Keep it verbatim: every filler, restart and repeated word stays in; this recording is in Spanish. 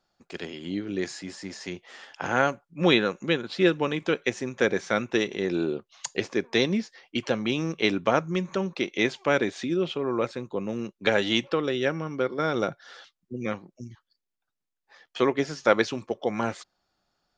Increíble, sí, sí, sí. Ah, bueno, bueno, sí es bonito, es interesante el este tenis y también el bádminton que es parecido, solo lo hacen con un gallito, le llaman, ¿verdad? La una una solo que ese es tal vez un poco más